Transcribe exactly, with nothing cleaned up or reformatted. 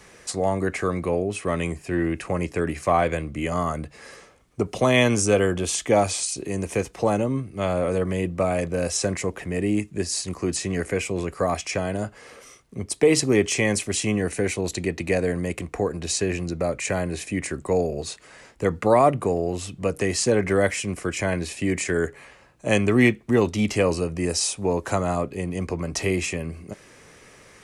longer-term goals running through twenty thirty-five and beyond. The plans that are discussed in the fifth plenum, uh, they're made by the Central Committee. This includes senior officials across China. It's basically a chance for senior officials to get together and make important decisions about China's future goals. They're broad goals, but they set a direction for China's future, and the re- real details of this will come out in implementation.